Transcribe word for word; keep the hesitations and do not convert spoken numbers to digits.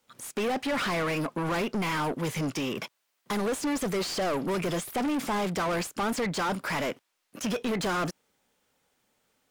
Speed up your hiring right now with Indeed. And listeners of this show will get a seventy-five dollars sponsored job credit to get your jobs